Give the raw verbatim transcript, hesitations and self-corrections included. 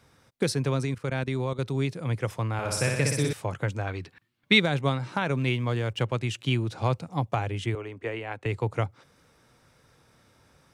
Köszöntöm az Inforádió hallgatóit, a mikrofonnál a szerkesztő Farkas Dávid. Vívásban három-négy magyar csapat is kijuthat a párizsi olimpiai játékokra.